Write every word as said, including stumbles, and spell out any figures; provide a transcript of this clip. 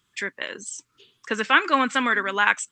trip is. Because if I'm going somewhere to relax,